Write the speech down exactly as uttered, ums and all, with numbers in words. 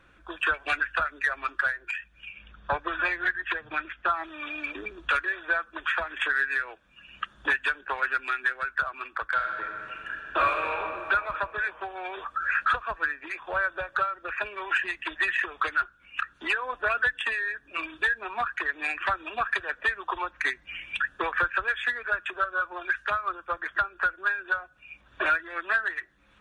कुछ अफगानिस्तान के अमन कायम شي او بل ځای ویلي چې افغانستان ته ډېر زیات نقصان شوی دی او د جنګ په وجه باندې ولته امن پکار دی دغه خبرې خو ښه خبرې دي خو آیا دا کار د څنګه وشي کېدای شي او که نه یو دا ده چې ډېر نه مخکې خان مخکې د تېر حکومت کې یو فیصله شوې ده چې دا د افغانستان او د پاکستان ترمنځ یو نوې